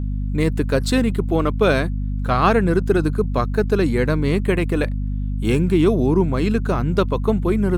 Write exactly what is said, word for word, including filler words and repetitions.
நேத்து கச்சேரிக்கு போனப்ப காரை நிறுத்துறதுக்கு பக்கத்துல இடமே கிடைக்கல, எங்கேயோ ஒரு மைலுக்கு அந்தப் பக்கம் போய் நிறுத்துனோம்.